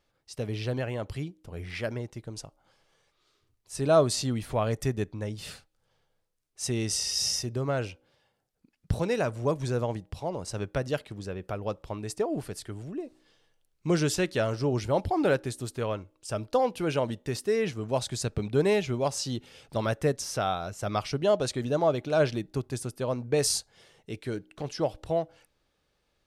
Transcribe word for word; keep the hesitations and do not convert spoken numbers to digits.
Si tu n'avais jamais rien pris, tu n'aurais jamais été comme ça. C'est là aussi où il faut arrêter d'être naïf. C'est, c'est dommage. Prenez la voie que vous avez envie de prendre. Ça ne veut pas dire que vous n'avez pas le droit de prendre des stéroïdes. Vous faites ce que vous voulez. Moi, je sais qu'il y a un jour où je vais en prendre de la testostérone. Ça me tente, tu vois, j'ai envie de tester. Je veux voir ce que ça peut me donner. Je veux voir si, dans ma tête, ça, ça marche bien. Parce qu'évidemment, avec l'âge, les taux de testostérone baissent. Et que quand tu en reprends,